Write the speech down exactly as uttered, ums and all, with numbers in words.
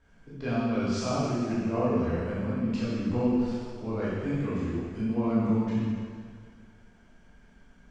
down by the side of your daughter there, and let me tell you both what I think of you and what I'm going to